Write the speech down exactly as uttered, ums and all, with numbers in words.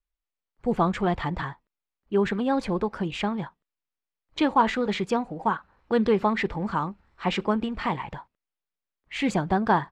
不妨出来谈谈，有什么要求都可以商量。这话说的是江湖话，问对方是同行还是官兵派来的。是想单干，